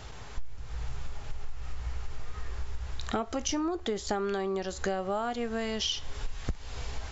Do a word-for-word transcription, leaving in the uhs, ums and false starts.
а почему ты со мной не разговариваешь